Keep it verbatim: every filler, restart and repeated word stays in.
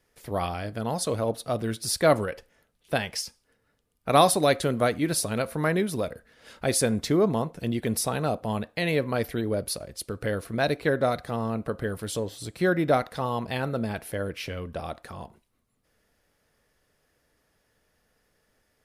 thrive, and also helps others discover it. Thanks. I'd also like to invite you to sign up for my newsletter. I send two a month, and you can sign up on any of my three websites, prepare for medicare dot com, prepare for social security dot com, and the matt ferret show dot com.